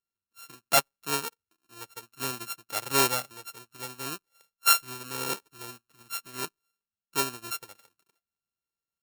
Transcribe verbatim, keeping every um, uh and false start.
su impacto, no se entiende su carrera, no se entiende si uno lo introduce todo lo que dice la canción.